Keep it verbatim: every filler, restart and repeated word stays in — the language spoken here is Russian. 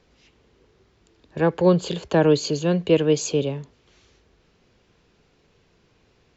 рапунцель второй сезон первая серия